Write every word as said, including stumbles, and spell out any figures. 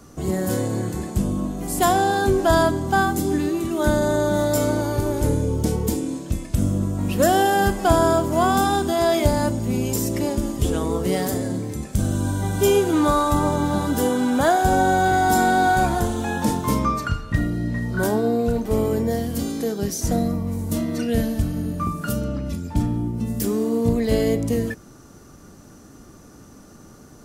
Bien, ça ne va pas plus loin. Je veux pas voir derrière puisque j'en viens vivement demain. Mon bonheur te ressemble, tous les deux.